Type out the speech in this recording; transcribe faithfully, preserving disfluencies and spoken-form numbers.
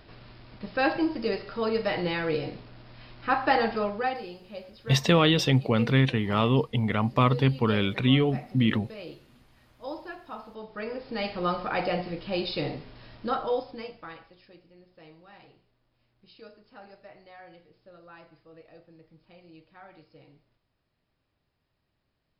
Este valle se encuentra irrigado en gran parte por el río Virú.